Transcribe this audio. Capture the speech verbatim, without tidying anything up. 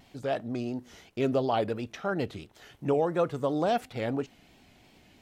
does that mean in the light of eternity? Nor go to the left hand, which